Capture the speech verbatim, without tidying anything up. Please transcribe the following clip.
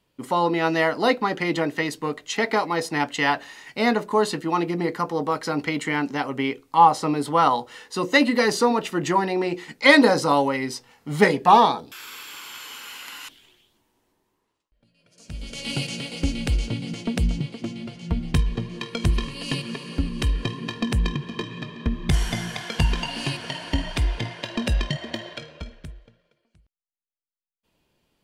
Follow me on there, like my page on Facebook, check out my Snapchat, and of course, if you want to give me a couple of bucks on Patreon, that would be awesome as well. So thank you guys so much for joining me, and as always, vape on!